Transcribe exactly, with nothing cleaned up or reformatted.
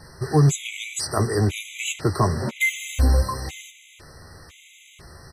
und am Ende bekommen.